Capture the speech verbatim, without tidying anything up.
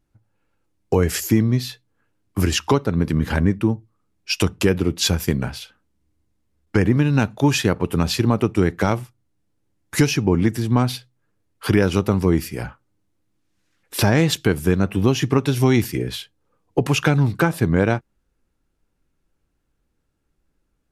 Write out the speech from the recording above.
Ο Ευθύμης βρισκόταν με τη μηχανή του στο κέντρο της Αθήνας. Περίμενε να ακούσει από τον ασύρματο του ΕΚΑΒ ποιος συμπολίτης μας χρειαζόταν βοήθεια. Θα έσπευδε να του δώσει πρώτες βοήθειες, όπως κάνουν κάθε μέρα